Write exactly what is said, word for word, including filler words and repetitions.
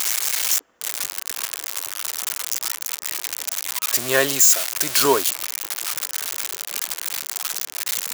Ты не Алиса, ты Джой.